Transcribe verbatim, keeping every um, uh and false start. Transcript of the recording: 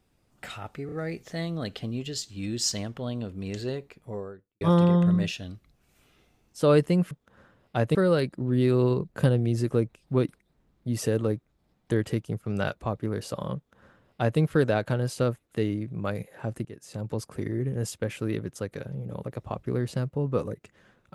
copyright thing? Like, can you just use sampling of music, or you have um, to get permission? So I think, I think for like real kind of music, like what you said, like they're taking from that popular song. I think for that kind of stuff, they might have to get samples cleared, and especially if it's like a, you know, like a popular sample. But like